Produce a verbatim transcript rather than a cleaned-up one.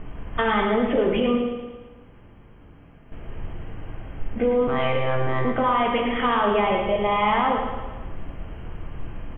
อ่านหนังสือพิมพ์รู้ไหมเรื่องนั้นกลายเป็นข่าวใหญ่ไปแล้ว